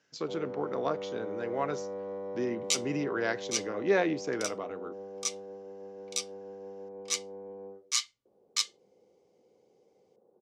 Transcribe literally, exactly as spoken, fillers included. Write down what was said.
such an important election, and they want us, the immediate reaction to go, yeah, you say that about every.